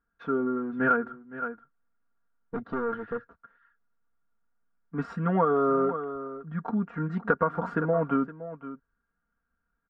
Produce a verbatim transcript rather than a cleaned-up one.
euh, mes rêves, mes rêves. Ok, ouais, je capte. Mais sinon, euh, du coup, tu me dis que t'as pas forcément de